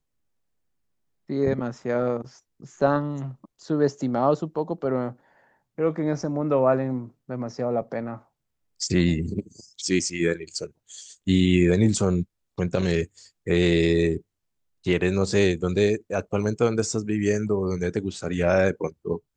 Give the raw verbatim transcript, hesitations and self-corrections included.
Sí, demasiados. Están subestimados un poco, pero creo que en ese mundo valen demasiado la pena. Sí, sí, sí, Denilson. Y Denilson, cuéntame, eh, ¿quieres, no sé, dónde, actualmente dónde estás viviendo, dónde te gustaría de pronto